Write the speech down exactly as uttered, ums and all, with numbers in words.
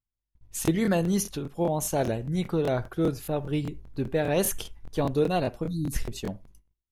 C'est l'humaniste provençal Nicolas Claude Fabri de Peiresc qui en donna la première description.